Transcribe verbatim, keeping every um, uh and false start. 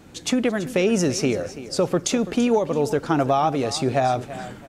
two different phases here. So for two p orbitals, they're kind of obvious. You have